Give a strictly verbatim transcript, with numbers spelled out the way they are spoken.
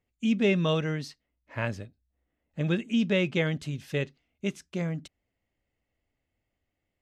eBay Motors has it. And with eBay Guaranteed Fit, it's guaranteed.